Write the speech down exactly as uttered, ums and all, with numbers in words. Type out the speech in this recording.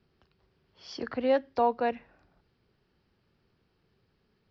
секрет токарь